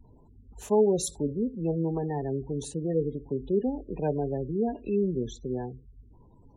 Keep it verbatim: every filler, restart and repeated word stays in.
Fou escollit i el nomenaren conseller d'Agricultura, Ramaderia i Indústria.